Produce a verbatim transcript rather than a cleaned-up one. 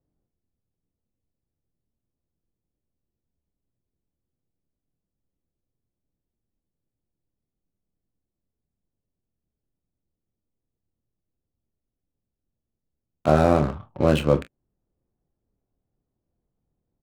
Ah, ouais, je vois.